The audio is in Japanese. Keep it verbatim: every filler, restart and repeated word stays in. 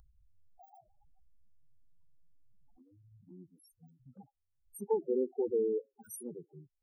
いいですね。すごいご旅行で足が出てい